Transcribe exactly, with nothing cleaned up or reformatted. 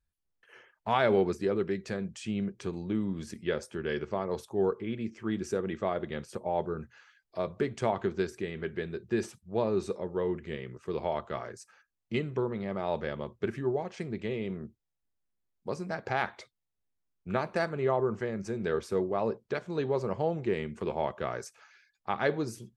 Iowa was the other Big Ten team to lose yesterday. The final score, eighty-three to seventy-five against Auburn. A big talk of this game had been that this was a road game for the Hawkeyes in Birmingham, Alabama. But if you were watching the game, wasn't that packed? Not that many Auburn fans in there. So while it definitely wasn't a home game for the Hawkeyes, I was